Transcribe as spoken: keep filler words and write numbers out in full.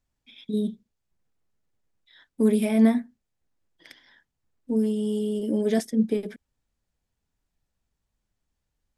في وريهانة و... وجاستن بيبر.